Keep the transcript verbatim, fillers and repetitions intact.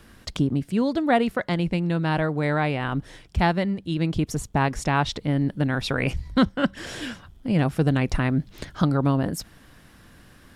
to keep me fueled and ready for anything, no matter where I am. Kevin even keeps a bag stashed in the nursery, you know, for the nighttime hunger moments.